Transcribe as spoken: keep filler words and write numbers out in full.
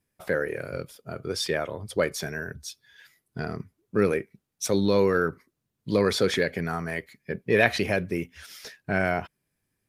area of, of the Seattle. It's white center. It's um, really, it's a lower, lower socioeconomic. It, it actually had the uh,